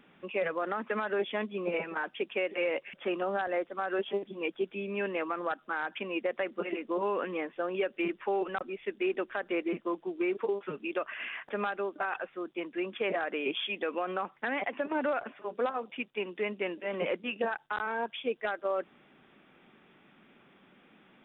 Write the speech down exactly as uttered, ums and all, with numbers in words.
ခဲ့တယ်ပေါ့နော်ကျမတို့ရှမ်းပြည်နယ်မှာဖြစ်ခဲ့တဲ့ချိန်တုန်းကလည်းကျမတို့ရှမ်းပြည်နယ်ကြီးတီးမြို့နယ်ဝန်ဝတ်မှာဖြစ်နေတဲ့တိုက်ပွဲတွေကိုအမြင့်ဆုံးရပ်ပေးဖို့နောက်ပြီးစစ်ပေးဒုက္ခတွေတွေကိုကူပေးဖို့ဆိုပြီးတော့ကျမတို့ကအဆိုတင်သွင်းခဲ့တာတွေရှိတယ်ပေါ့နော်ဒါပေမဲ့ကျမတို့အဆိုဘလောက်ထိတင်သွင်းတင်သွင်းနေအဓိကအားဖြစ်ကတော့